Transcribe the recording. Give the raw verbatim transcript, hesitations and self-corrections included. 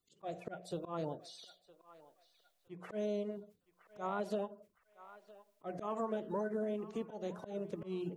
by threats of violence. Ukraine, Gaza, our government murdering people they claim to be